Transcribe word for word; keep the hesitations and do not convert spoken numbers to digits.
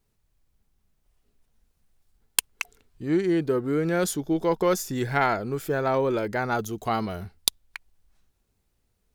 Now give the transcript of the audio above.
U E W nye sukukɔkɔ si hea nufialawo le Ghana dukɔa me.